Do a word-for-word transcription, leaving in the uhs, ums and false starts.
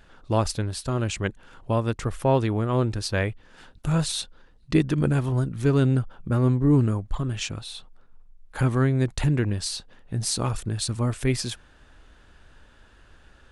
lost in astonishment, while the Trifaldi went on to say, "Thus did the benevolent villain Malambruno punish us, covering the tenderness and softness of our faces